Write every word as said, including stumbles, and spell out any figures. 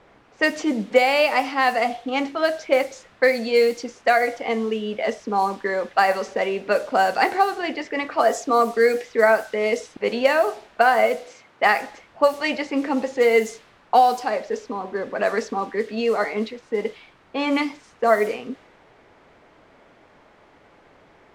So today I have a handful of tips for you to start and lead a small group Bible study book club. I'm probably just going to call it small group throughout this video, but that hopefully just encompasses all types of small group, whatever small group you are interested in starting.